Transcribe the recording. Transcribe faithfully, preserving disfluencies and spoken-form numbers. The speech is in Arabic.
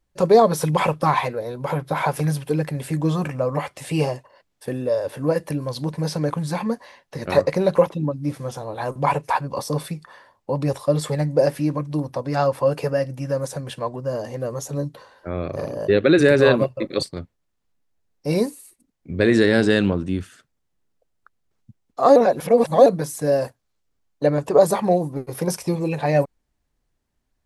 طبيعة، بس البحر بتاعها حلو يعني. البحر بتاعها في ناس بتقول لك ان في جزر لو رحت فيها في ال... في الوقت المظبوط مثلا ما يكونش زحمة، تت- اه. اكنك رحت المالديف مثلا ولا حاجة. البحر بتاعها بيبقى صافي وابيض خالص، وهناك بقى فيه برضو طبيعة وفواكه بقى جديدة مثلا مش موجودة هنا مثلا. اه، آه، هي بالي زيها زي بتبقى بقى المالديف اصلا. ايه. بالي زيها زي المالديف. اه لا، الفراغ بتتغير بس آه، لما بتبقى زحمة وب- في ناس كتير بتقول لك عليها.